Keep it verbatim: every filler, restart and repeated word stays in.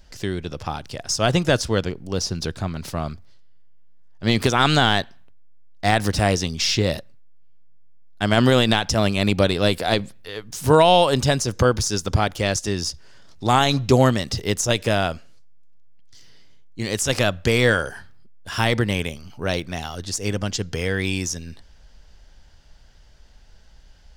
through to the podcast. So I think that's where the listens are coming from. I mean, because I'm not advertising shit. I mean, I'm really not telling anybody. Like, I, for all intensive purposes, the podcast is lying dormant. It's like a, you know, it's like a bear hibernating right now. It just ate a bunch of berries and